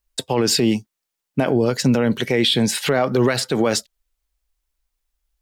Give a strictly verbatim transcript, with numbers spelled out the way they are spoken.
policy networks and their implications throughout the rest of West